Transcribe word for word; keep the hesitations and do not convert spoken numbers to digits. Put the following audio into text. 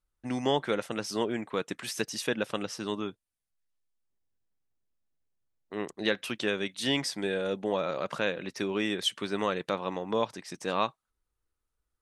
nous manque à la fin de la saison un, quoi. T'es plus satisfait de la fin de la saison deux. Mm. Il y a le truc avec Jinx, mais euh, bon, euh, après, les théories, euh, supposément, elle est pas vraiment morte, et cetera.